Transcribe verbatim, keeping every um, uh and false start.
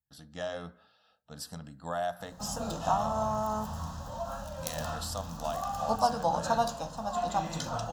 ago, but it's going to be graphics. 맞습니다. Yeah, there's some like. 오빠도 먹어. 잡아줄게. 잡아줄게. 잡아줄게.